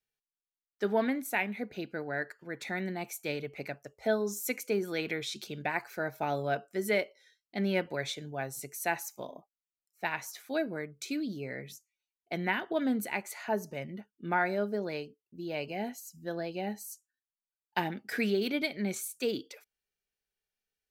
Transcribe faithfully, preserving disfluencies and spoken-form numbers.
The woman signed her paperwork, returned the next day to pick up the pills. Six days later, she came back for a follow-up visit, and the abortion was successful. Fast forward two years, and that woman's ex-husband, Mario Villegas, Villegas um, created an estate